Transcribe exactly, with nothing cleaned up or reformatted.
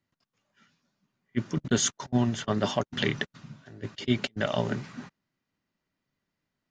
He put the scones on the hot plate, and the cake in the oven.